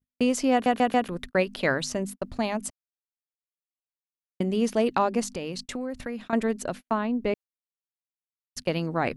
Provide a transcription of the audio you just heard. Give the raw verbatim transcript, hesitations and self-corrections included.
These he had had with great care since the plants. In these late August days, two or three hundreds of fine big getting ripe.